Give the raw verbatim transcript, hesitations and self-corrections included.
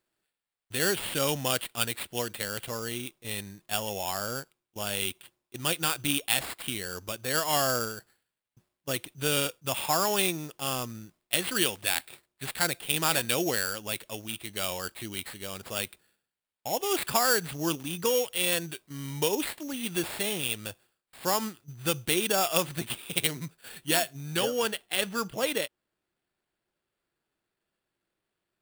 there's so much unexplored territory in L O R. Like, it might not be S tier, but there are, like, the the harrowing um, Ezreal deck just kind of came out of nowhere, like, a week ago or two weeks ago, and it's like, all those cards were legal and mostly the same from the beta of the game, yet no yep. one ever played it.